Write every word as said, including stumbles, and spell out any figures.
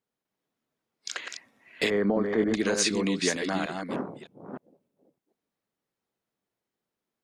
E molte migrazioni di animali.